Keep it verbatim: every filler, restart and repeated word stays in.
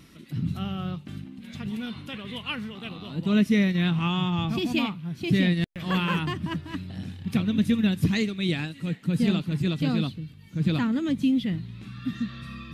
呃，差您的代表作二十首代表作。多了，谢谢您，好好，谢谢，谢谢您，哇，长那么精神，才艺都没演，可可惜了，可惜了，可惜了，可惜了，长那么精神。